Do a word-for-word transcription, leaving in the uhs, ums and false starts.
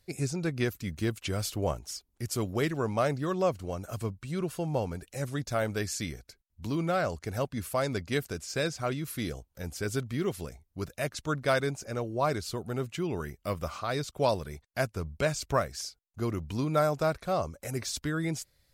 isn't a gift you give just once. It's a way to remind your loved one of a beautiful moment every time they see it. Blue Nile can help you find the gift that says how you feel and says it beautifully, with expert guidance and a wide assortment of jewelry of the highest quality at the best price. Go to Blue Nile dot com and experience